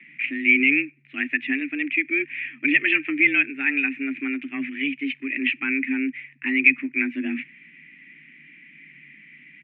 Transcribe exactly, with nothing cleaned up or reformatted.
Cleaning, so heißt der Channel von dem Typen. Und ich habe mir schon von vielen Leuten sagen lassen, dass man darauf richtig gut entspannen kann. Einige gucken das sogar